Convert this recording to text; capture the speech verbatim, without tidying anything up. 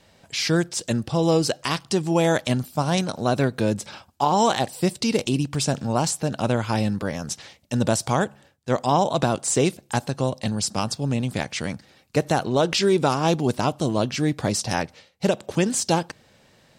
Shirts and polos, activewear, and fine leather goods, all at fifty to eighty percent less than other high-end brands. And the best part? They're all about safe, ethical, and responsible manufacturing. Get that luxury vibe without the luxury price tag. Hit up quince dot com.